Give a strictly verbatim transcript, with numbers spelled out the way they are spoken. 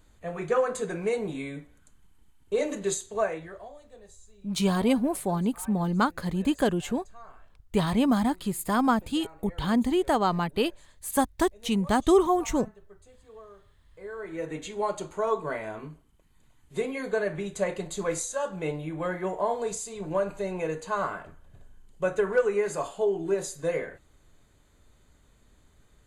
and we go into the menu, in the display, you're only going to see. જ્યારે હું phonics મોલમાં ખરીદી કરું છું, ત્યારે મારા ખિસ્સામાંથી ઉઠાંતરી થવા માટે સતત ચિંતાતુર હોઉં છું. Area that you want to program, then you're going to be taken to a sub-menu where you'll only see one thing at a time. But there really is a whole list there.